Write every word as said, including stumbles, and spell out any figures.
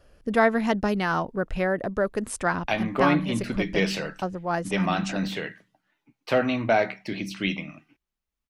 The driver had by now repaired a broken strap I'm and going into the desert, otherwise the man answered, turning back to his reading.